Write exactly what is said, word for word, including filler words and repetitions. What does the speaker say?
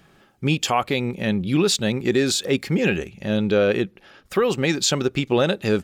me talking and you listening, it is a community. And uh, it thrills me that some of the people in it have